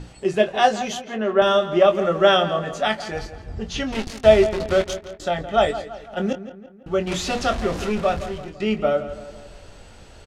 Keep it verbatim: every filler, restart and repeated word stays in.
is that as you spin around the oven around on its axis, the chimney stays in virtually the same place. And then when you set up your three by three gazebo,